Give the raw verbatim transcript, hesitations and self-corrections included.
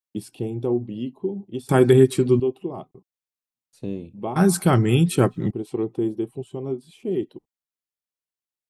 esquenta o bico e sai derretido do outro lado. Sei. Basicamente, a impressora três D funciona desse jeito.